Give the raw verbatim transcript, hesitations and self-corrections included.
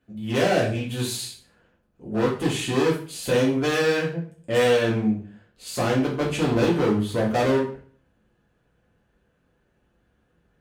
Yeah, he just worked a shift, sang there, and signed a bunch of Legos. Like I don't.